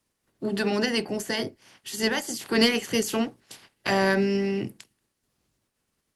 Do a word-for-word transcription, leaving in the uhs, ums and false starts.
ou demander des conseils. Je sais pas si tu connais l'expression, euh,